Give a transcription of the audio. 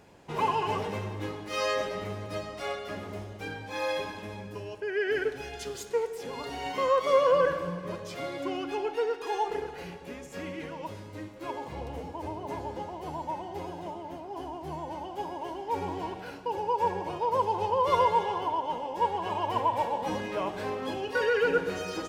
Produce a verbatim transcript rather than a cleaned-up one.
Giustizia, amor, accendono nel cor, desio di gloria. Dover, giustizia,